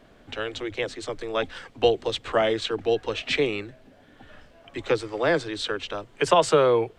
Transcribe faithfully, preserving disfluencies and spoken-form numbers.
turn, so we can't see something like bolt plus price or bolt plus chain because of the lands that he searched up. It's also